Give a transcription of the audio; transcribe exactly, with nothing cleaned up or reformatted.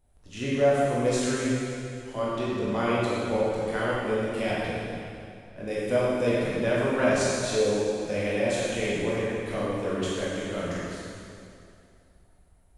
The geographical mystery haunted the minds of both the count and the captain, and they felt they could never rest until they had ascertained what had become of their respective countries.